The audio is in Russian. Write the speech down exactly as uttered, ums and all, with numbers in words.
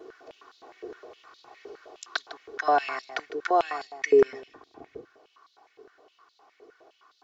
Тупая, тупая ты.